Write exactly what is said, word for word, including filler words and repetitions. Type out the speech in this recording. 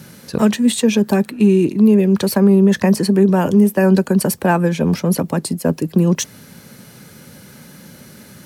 Co? Oczywiście, że tak i nie wiem, czasami mieszkańcy sobie chyba nie zdają do końca sprawy, że muszą zapłacić za tych nieuczciwych